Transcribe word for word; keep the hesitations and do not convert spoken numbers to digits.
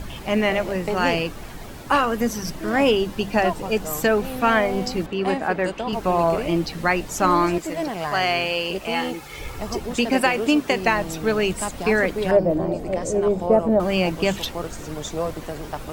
And then it was like, oh, this is great because it's so fun to be with other people and to write songs and to play. And to, because I think that that's really spirit driven. It is definitely a gift